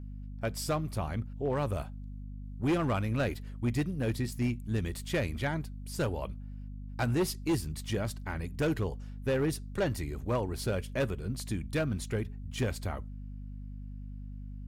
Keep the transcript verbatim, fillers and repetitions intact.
at some time or other. We are running late, we didn't notice the limit change, and so on. And this isn't just anecdotal. There is plenty of well-researched evidence to demonstrate just how